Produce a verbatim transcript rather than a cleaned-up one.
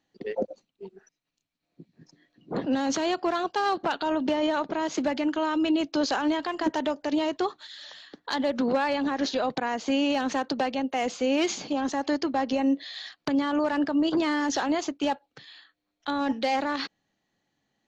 Nah, saya kurang tahu Pak kalau biaya operasi bagian kelamin itu. Soalnya kan kata dokternya itu ada dua yang harus dioperasi. Yang satu bagian tesis, yang satu itu bagian penyaluran kemihnya. Soalnya setiap uh, daerah